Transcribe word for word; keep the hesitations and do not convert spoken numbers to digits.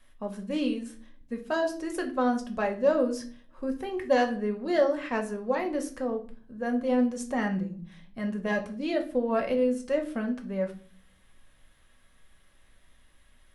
Of these, the first is advanced by those who think that the will has a wider scope than the understanding, and that therefore it is different therefore